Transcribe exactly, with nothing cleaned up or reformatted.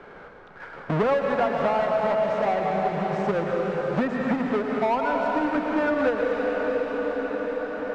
Well did Isaiah prophesy when he said, "This people honors me with their lips,